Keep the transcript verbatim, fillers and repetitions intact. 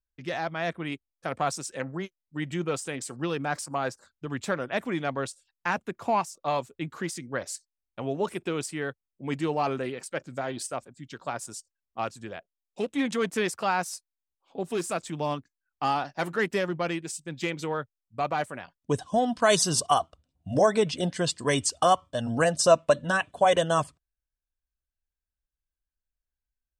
to get at my equity kind of process and re- redo those things to really maximize the return on equity numbers at the cost of increasing risk. And we'll look at those here when we do a lot of the expected value stuff in future classes uh, to do that. Hope you enjoyed today's class. Hopefully it's not too long. Uh, have a great day, everybody. This has been James Orr. Bye-bye for now. With home prices up, mortgage interest rates up, and rents up, but not quite enough,